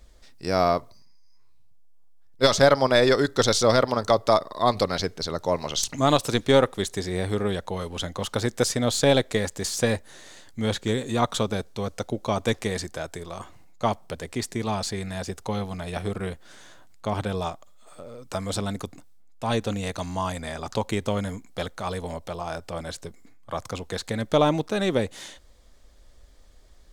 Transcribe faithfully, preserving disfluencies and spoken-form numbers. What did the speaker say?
Ja no jos Hermonen ei ole ykkösessä, se on Hermonen kautta Antonen sitten siellä kolmosessa. Mä nostaisin Björkvistin siihen Hyry ja Koivusen, koska sitten siinä on selkeästi se myöskin jaksotettu, että kuka tekee sitä tilaa. Kappe tekisi tilaa siinä ja sitten Koivunen ja Hyry kahdella tämmöisellä niin kuin taitoniekan maineella. Toki toinen pelkkä alivoimapelaaja ja toinen sitten ratkaisukeskeinen pelaaja, mutta anyway.